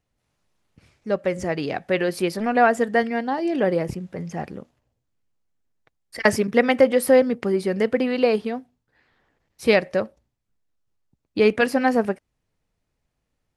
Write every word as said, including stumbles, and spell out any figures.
Lo pensaría, pero si eso no le va a hacer daño a nadie, lo haría sin pensarlo. O sea, simplemente yo estoy en mi posición de privilegio, ¿cierto? Y hay personas afectadas.